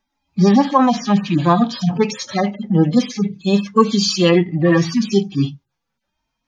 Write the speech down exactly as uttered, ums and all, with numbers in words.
Les informations suivantes sont extraites de descriptif officiel de la société.